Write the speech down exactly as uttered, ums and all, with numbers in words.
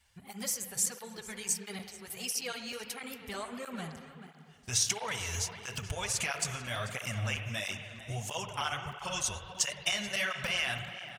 And this is the Civil Liberties Minute with A C L U attorney Bill Newman. The story is that the Boy Scouts of America in late May will vote on a proposal to end their ban